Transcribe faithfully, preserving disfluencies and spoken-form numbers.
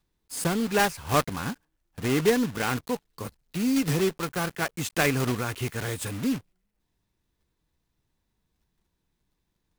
Sunglass हटमा रेब्यान ब्रान्डको कति धेरै प्रकारका स्टाइलहरू राखिएका रहेछन् नि।